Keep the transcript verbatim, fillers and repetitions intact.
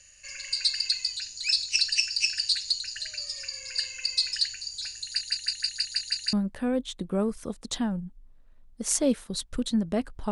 To encourage the growth of the town, a safe was put in the back part